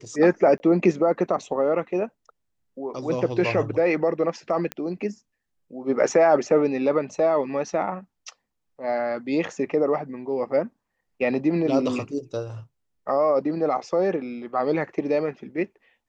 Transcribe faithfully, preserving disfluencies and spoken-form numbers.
صح. يطلع التوينكس بقى قطع صغيره كده، و... وانت الله الله بتشرب الله. بتلاقي برضه نفس طعم التوينكس، وبيبقى ساقع بسبب ان اللبن ساقع والميه ساقعه، فبيغسل كده الواحد من جوه، فاهم؟ يعني دي من لا ده ال... خطير ده. اه دي من العصاير اللي بعملها كتير دايما في البيت.